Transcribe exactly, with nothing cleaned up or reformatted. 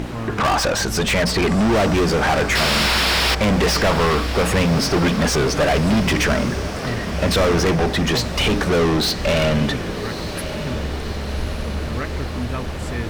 process. It's a chance to get new ideas of how to train and discover the things, the weaknesses that I need to train. And so I was able to just take those and... The director comes out and says,